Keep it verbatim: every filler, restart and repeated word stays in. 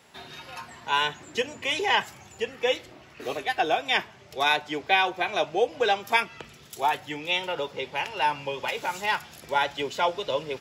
à, chín ký ha, chín ký, độ này rất là lớn nha. Và chiều cao khoảng là bốn mươi lăm phân, và chiều ngang ra được thì khoảng là mười bảy phân ha, và chiều sâu của tượng thì